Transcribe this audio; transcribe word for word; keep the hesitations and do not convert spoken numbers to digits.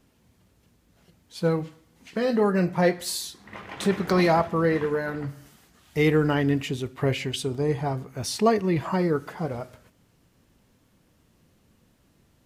So band organ pipes typically operate around eight or nine inches of pressure, so they have a slightly higher cutup.